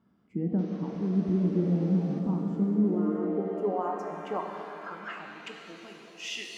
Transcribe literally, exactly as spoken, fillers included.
觉得考虑一边觉得你很棒，收入啊、工作啊、成就很好，你就不会有事。